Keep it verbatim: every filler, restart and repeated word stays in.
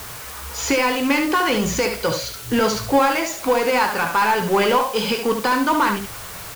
Se alimenta de insectos, los cuales puede atrapar al vuelo ejecutando maniobras